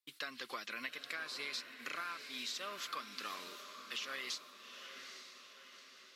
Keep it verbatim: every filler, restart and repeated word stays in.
vuitanta-quatre, en aquest cas és rap i self-control. Això és